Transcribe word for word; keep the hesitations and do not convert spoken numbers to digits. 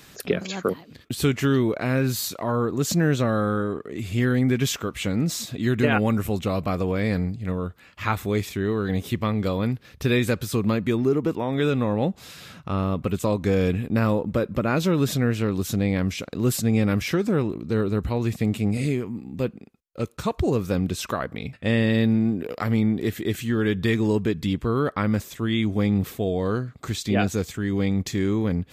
It's a gift. For... So, Drew, as our listeners are hearing the descriptions, you're doing yeah. a wonderful job, by the way, and you know we're halfway through. We're going to keep on going. Today's episode might be a little bit longer than normal, uh, but it's all good now. But but as our listeners are listening, I'm sh- listening in. I'm sure they're they're they're probably thinking, hey, but. A couple of them describe me. And I mean, if, if you were to dig a little bit deeper, I'm a three wing four. Christina's yeah. a three wing two. And